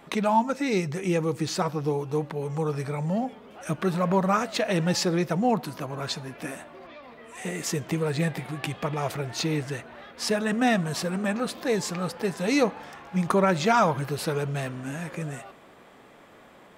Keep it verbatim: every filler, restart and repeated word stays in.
Chilometri, io avevo fissato do, dopo il muro di Grammont, ho preso la borraccia e mi è servita molto questa borraccia di tè. E sentivo la gente che parlava francese, c'est le même, c'est le même, lo stesso, lo stesso. Io mi incoraggiavo questo c'est le même, eh, quindi